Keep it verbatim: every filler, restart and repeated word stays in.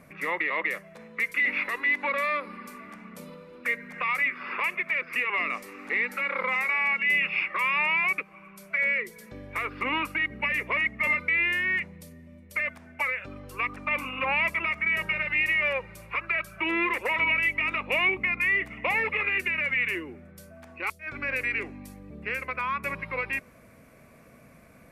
ਹੋ ਗਿਆ ਹੋ ਗਿਆ ਵਿੱਕੀ ਸ਼ਮੀਪੁਰ ਤੇ ਤਾਰੀ ਸੰਝ ਦੇਸੀਆ ਵਾਲਾ ਇਧਰ ਰਾਣਾ ਅਲੀ ਸ਼ਾਦ ਤੇ ਹਸੂਸ ਦੀ ਪਈ ਹੋਈ ਕਬੱਡੀ ਤੇ ਲੱਕ ਤਾਂ ਲੋਕ ਲੱਗ ਰਿਹਾ ਮੇਰੇ ਵੀਰੋ ਹੰਦੇ ਦੂਰ ਹੋਣ ਵਾਲੀ ਗੱਲ ਹੋਊਗੀ ਨਹੀਂ ਹੋਊਗੀ ਨਹੀਂ ਮੇਰੇ ਵੀਰੋ ਜਾਇਜ਼ ਮੇਰੇ ਵੀਰੋ ਖੇਡ ਮੈਦਾਨ ਦੇ ਵਿੱਚ ਕਬੱਡੀ